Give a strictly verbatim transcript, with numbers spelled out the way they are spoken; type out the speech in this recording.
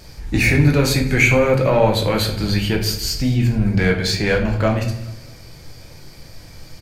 Ich finde, das sieht bescheuert aus, äußerte sich jetzt Steven, der bisher noch gar nicht